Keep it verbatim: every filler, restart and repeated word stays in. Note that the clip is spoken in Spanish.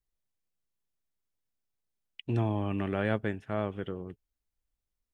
No, no lo había pensado, pero